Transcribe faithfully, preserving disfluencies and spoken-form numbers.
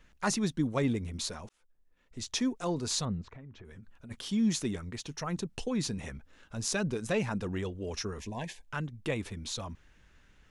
As he was bewailing himself, his two elder sons came to him and accused the youngest of trying to poison him, and said that they had the real water of life and gave him some.